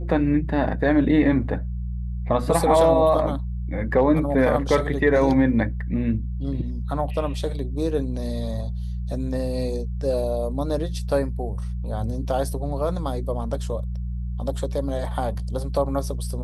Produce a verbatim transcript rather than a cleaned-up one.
ان انت هتعمل ايه امتى. فانا بص يا الصراحة باشا، انا اه مقتنع انا كونت مقتنع افكار بشكل كتير اوي كبير. منك. امم. مم. انا مقتنع بشكل كبير ان ان ماني ريتش تايم بور. يعني انت عايز تكون غني، ما يبقى ما عندكش وقت، ما عندكش وقت تعمل اي حاجه، لازم تطور من نفسك باستمرار.